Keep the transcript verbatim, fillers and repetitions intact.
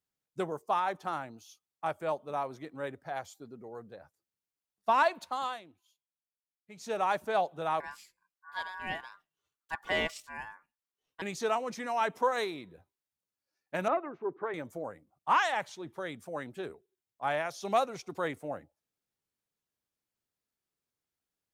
There were five times I felt that I was getting ready to pass through the door of death. Five times. He said, I felt that I was. I passed through. And he said, I want you to know I prayed. And others were praying for him. I actually prayed for him too. I asked some others to pray for him.